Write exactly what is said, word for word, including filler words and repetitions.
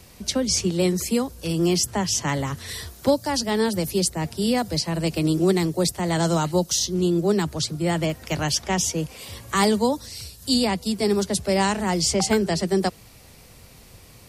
El silencio en esta sala. Pocas ganas de fiesta aquí, a pesar de que ninguna encuesta le ha dado a Vox ninguna posibilidad de que rascase algo. Y aquí tenemos que esperar al sesenta setenta